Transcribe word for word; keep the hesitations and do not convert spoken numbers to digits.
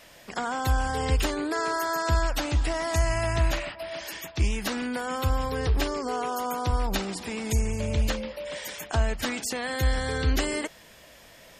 I cannot repair, even though it will always be. I pretend it